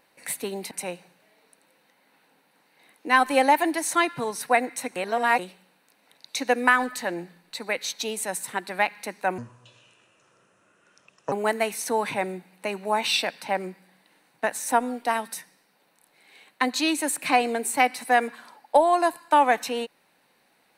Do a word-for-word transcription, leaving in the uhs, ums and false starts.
sixteen twenty. Now the eleven disciples went to Galilee, to the mountain to which Jesus had directed them. And when they saw him, they worshipped him, but some doubted. And Jesus came and said to them, all authority